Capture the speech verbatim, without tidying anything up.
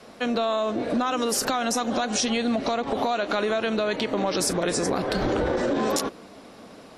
Verujem da, naravno da se kao i na svakom takmičenju idemo korak po korak, ali verujem da ova ekipa može da se bori za zlato.